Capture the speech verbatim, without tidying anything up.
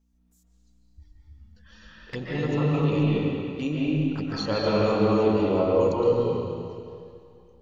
Tengo una familia y, a pesar de no haber llegado por todo,